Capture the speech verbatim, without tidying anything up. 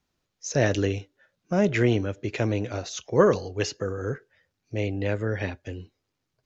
Sadly, my dream of becoming a squirrel whisperer may never happen.